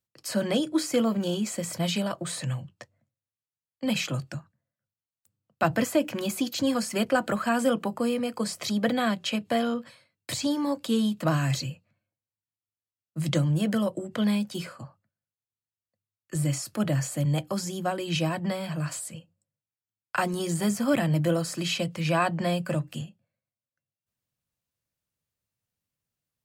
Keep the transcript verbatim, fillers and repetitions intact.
Co nejusilovněji se snažila usnout. Nešlo to. Paprsek měsíčního světla procházel pokojem jako stříbrná čepel přímo k její tváři. V domě bylo úplné ticho. Ze spoda se neozývaly žádné hlasy. Ani ze zhora nebylo slyšet žádné kroky.